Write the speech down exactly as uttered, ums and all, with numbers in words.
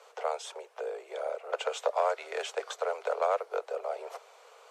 transmite, iar această arie este extrem de largă de la